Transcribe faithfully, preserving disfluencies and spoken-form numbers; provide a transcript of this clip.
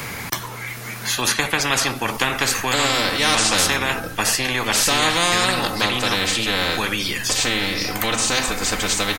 Sus jefes más importantes fueron Balmaceda, Basilio García, Jerónimo Merino y Huevillas.